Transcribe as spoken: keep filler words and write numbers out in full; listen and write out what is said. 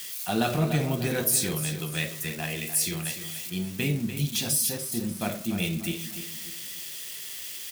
Alla propria moderazione dovette la elezione in ben diciassette dipartimenti,